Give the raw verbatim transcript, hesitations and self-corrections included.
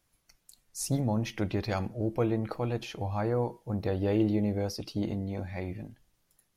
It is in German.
Simon studierte am Oberlin College, Ohio und der Yale University in New Haven.